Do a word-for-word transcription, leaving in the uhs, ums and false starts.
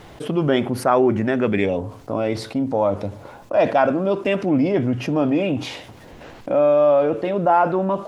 Tudo bem com saúde, né, Gabriel? Então é isso que importa. Ué, cara, no meu tempo livre, ultimamente, uh, eu tenho dado uma